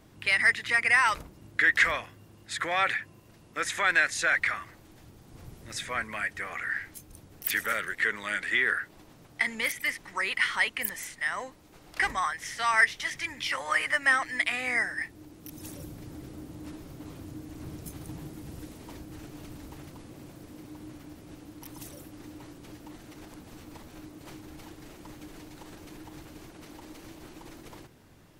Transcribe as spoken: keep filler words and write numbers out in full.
Can't hurt to check it out. Good call. Squad, let's find that SATCOM. Let's find my daughter. Too bad we couldn't land here. And miss this great hike in the snow? Come on, Sarge, just enjoy the mountain air.